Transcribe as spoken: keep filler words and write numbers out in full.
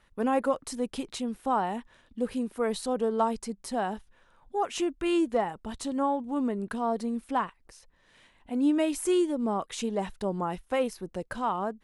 When I got to the kitchen fire, looking for a sod of lighted turf, what should be there but an old woman carding flax? And you may see the mark she left on my face with the card.